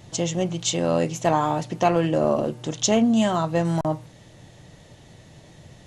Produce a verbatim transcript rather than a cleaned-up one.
Acești medici există la Spitalul Turceni, avem